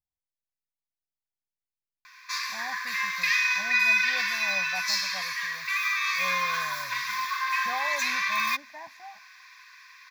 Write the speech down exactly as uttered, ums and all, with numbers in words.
Ah, sí, sí, sí. En ese sentido somos bastante parecidos. Eh, yo en, en mi caso